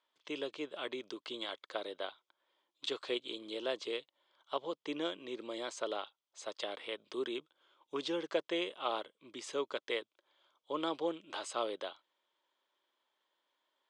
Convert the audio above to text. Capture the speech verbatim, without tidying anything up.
ᱛᱤ ᱞᱟᱹᱜᱤᱫ ᱟᱹᱰᱤ ᱫᱩᱠᱤᱧ ᱟᱴᱠᱟᱨ ᱮᱫᱟ ᱡᱚᱠᱷᱮᱡ ᱤᱧ ᱧᱮᱞᱟ ᱡᱮ ᱟᱵᱚ ᱛᱤᱱᱟᱹᱜ ᱱᱤᱨᱢᱟᱭᱟ ᱥᱟᱞᱟᱜ ᱥᱟᱪᱟᱨᱦᱮᱫ ᱫᱩᱨᱤᱵᱽ ᱩᱡᱟᱹᱲ ᱠᱟᱛᱮ ᱟᱨ ᱵᱤᱥᱟᱹᱣ ᱠᱟᱛᱮᱫ ᱚᱱᱟ ᱵᱚᱱ ᱫᱷᱟᱥᱟᱣ ᱮᱫᱟ ᱾